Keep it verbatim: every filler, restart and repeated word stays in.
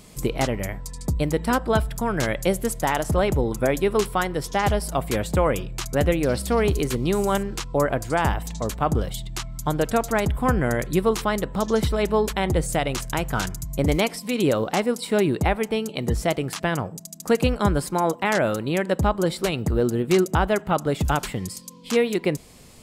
The editor. In the top left corner is the status label where you will find the status of your story, whether your story is a new one or a draft or published. On the top right corner, you will find a publish label and a settings icon. In the next video, I will show you everything in the settings panel. Clicking on the small arrow near the publish link will reveal other publish options. Here you can